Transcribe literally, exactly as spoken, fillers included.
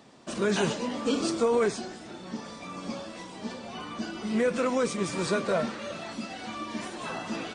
Слышишь, сто восемь. Метр восемьдесят высота.